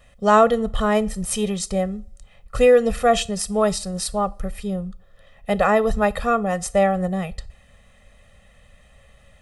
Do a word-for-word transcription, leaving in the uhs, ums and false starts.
Loud in the pines and cedars dim, clear in the freshness moist in the swamp perfume, and I with my comrades there in the night.